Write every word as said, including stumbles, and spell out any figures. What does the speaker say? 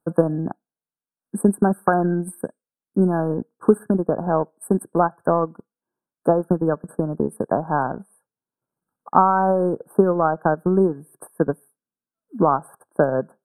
But then since my friends, you know, pushed me to get help, since Black Dog gave me the opportunities that they have, I feel like I've lived for the last third